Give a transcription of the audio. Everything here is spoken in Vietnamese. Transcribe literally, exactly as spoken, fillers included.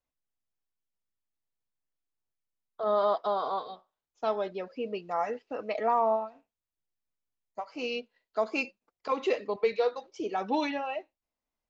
Ờ, ờ, ờ, ờ. Xong rồi nhiều khi mình nói sợ mẹ lo ấy. Có khi có khi câu chuyện của mình nó cũng chỉ là vui thôi ấy.